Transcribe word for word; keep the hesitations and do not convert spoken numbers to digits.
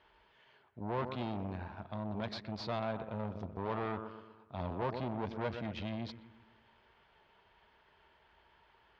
working on the Mexican side of the border, uh, working with refugees.